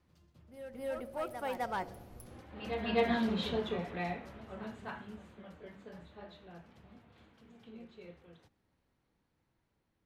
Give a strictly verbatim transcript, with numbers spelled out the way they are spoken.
Bureau report Faridabad. मेरा नाम निशा चोपड़ा है और मैं साइंस समर्पण संस्था चलाती हूँ, इसके लिए चेयरपर्सन।